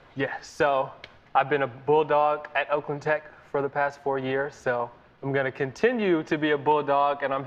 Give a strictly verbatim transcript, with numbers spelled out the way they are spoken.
Yeah, so I've been a Bulldog at Oakland Tech for the past four years, so I'm going to continue to be a Bulldog, and I'm